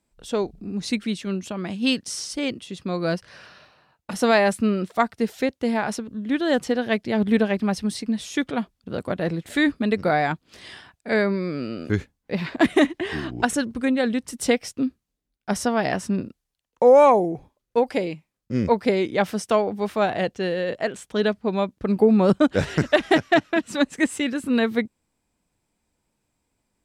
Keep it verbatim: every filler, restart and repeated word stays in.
så musikvideoen, som er helt sindssygt smuk også. Og så var jeg sådan, fuck, det er fedt det her. Og så lyttede jeg til det rigtigt. Jeg lytter rigtig meget til musikken af cykler. Jeg ved godt, det er lidt fy, men det gør jeg. Øhm, fy. Ja. uh. Og så begyndte jeg at lytte til teksten. Og så var jeg sådan, åh, okay. Mm. Okay, jeg forstår, hvorfor at øh, alt strider på mig på den gode måde. Hvis man skal sige det sådan,